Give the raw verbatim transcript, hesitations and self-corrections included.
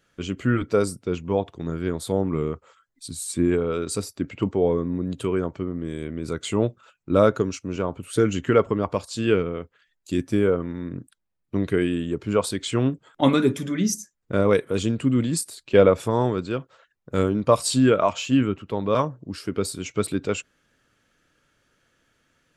J'ai plus le task dashboard qu'on avait ensemble, heu, c'est c'est, heu, ça, c'était plutôt pour, heu, monitorer un peu mes mes actions. Là, comme je me gère un peu tout seul, j'ai que la première partie, heu, qui était, hem, donc, heu, il y a plusieurs sections. En mode to do list? Heu, ouais, bah, j'ai une to do list qui est à la fin, on va dire, heu, une partie archive tout en bas où je fais passer je passe les tâches